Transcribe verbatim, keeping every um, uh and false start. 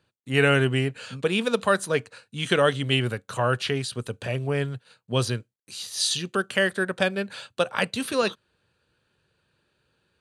You know what I mean? But even the parts like you could argue maybe the car chase with the penguin wasn't super character dependent, but I do feel like